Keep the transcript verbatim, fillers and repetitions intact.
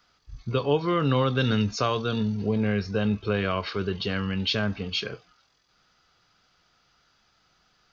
The overall northern and southern winners then play off for the German championship.